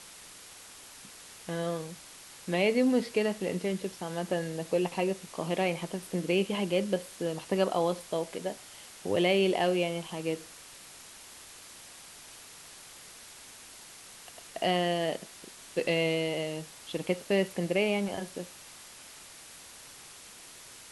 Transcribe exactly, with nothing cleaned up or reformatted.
اه، ما هي دي المشكلة في الانترنشيبس عامة، ان كل حاجة في القاهرة يعني، حتى في اسكندرية في حاجات بس محتاجة ابقى واسطة وكده، وقليل قوي يعني الحاجات. آه في آه في شركات في اسكندرية يعني قصدك؟